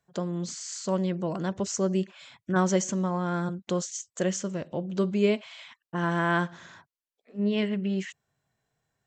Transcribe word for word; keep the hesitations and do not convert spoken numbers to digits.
tom sone bola naposledy. Naozaj som mala dosť stresové obdobie a nie by